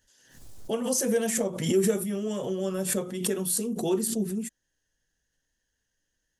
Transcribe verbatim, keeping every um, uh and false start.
Quando você vê na Shopee, eu já vi uma, uma na Shopee que eram cem cores por vinte.